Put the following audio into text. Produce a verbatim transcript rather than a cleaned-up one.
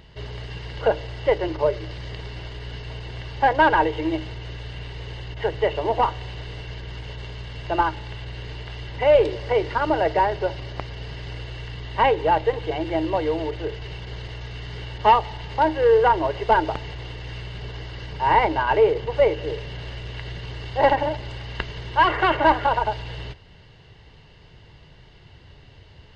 呵，这真可以。哎，那哪里行呢？这这什么话？什么？嘿，配他们来干涉？哎呀，真捡一点莫有误事。好，还是让我去办吧。哎，哪里不费事。啊哈哈哈哈！